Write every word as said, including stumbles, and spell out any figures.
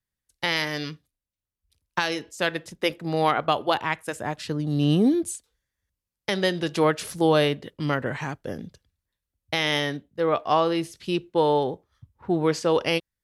And I started to think more about what access actually means. And then the George Floyd murder happened. And there were all these people who were so angry